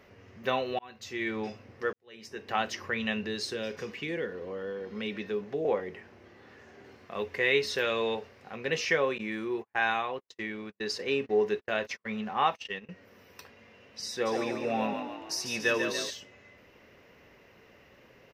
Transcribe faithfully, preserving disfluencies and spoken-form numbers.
don't want to replace the touchscreen on this uh, computer, or maybe the board. Okay, so I'm gonna show you how to disable the touchscreen option so you won't see those